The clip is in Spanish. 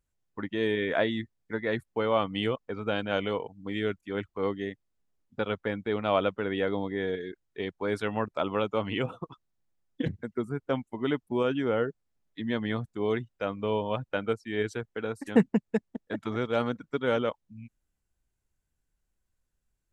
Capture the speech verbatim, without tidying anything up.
porque hay, creo que hay fuego amigo, eso también es algo muy divertido del juego que de repente una bala perdida como que eh, puede ser mortal para tu amigo. Entonces tampoco le pudo ayudar y mi amigo estuvo gritando bastante así de desesperación. Entonces realmente te regala